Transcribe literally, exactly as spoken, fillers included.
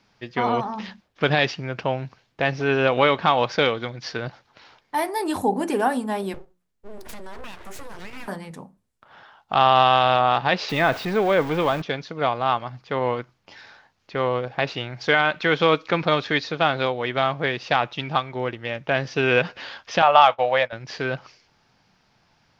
也哦就哦哦，不太行得通。但是我有看我舍友这么吃。哎，那你火锅底料应该也的那种。啊、还行啊。其实我也不是完全吃不了辣嘛，就就还行。虽然就是说跟朋友出去吃饭的时候，我一般会下菌汤锅里面，但是下辣锅我也能吃。